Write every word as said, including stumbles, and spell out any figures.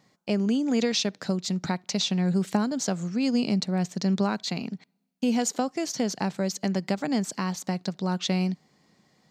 a lean leadership coach and practitioner who found himself really interested in blockchain. He has focused his efforts in the governance aspect of blockchain,